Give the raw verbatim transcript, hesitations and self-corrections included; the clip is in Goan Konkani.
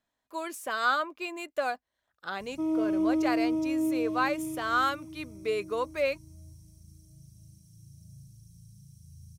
कूड सामकी नितळ आनी कर्मचाऱ्यांची सेवाय सामकी बेगोबेग.